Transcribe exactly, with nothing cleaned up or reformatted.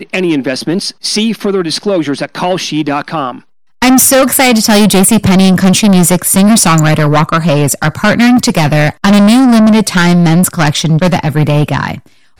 any investments. See further disclosures at call she dot com. I'm so excited to tell you JCPenney and country music singer-songwriter Walker Hayes are partnering together on a new limited-time men's collection for the everyday guy.